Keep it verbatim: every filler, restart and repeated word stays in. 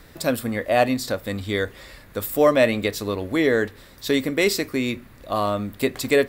Sometimes when you're adding stuff in here, the formatting gets a little weird, so you can basically um, get to get a